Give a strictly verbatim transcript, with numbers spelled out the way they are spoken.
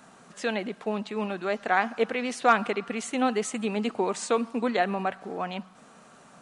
dei punti uno, due e tre è previsto anche il ripristino dei sedimi di corso Guglielmo Marconi.